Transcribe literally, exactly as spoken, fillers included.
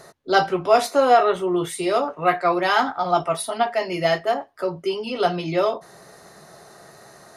La proposta de resolució recaurà en la persona candidata que obtingui la millor